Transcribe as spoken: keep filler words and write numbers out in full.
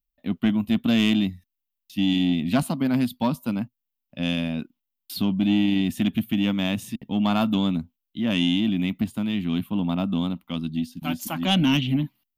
eu perguntei pra ele, se, já sabendo a resposta, né, é, sobre se ele preferia Messi ou Maradona. E aí ele nem pestanejou e falou Maradona por causa disso. Tá de sacanagem, disso. Né?